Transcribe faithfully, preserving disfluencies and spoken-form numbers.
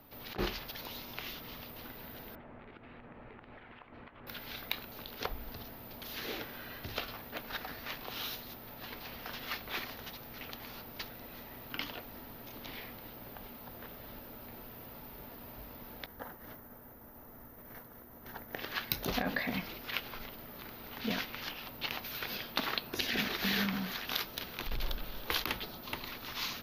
Okay. Yeah. So now